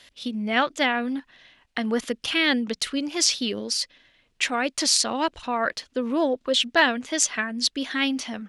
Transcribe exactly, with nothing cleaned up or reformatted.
He knelt down, and with the can between his heels, tried to saw apart the rope which bound his hands behind him.